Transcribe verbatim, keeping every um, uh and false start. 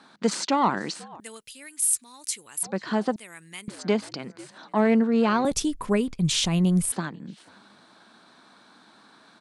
The stars, though appearing small to us because of their immense distance, are in reality great and shining suns.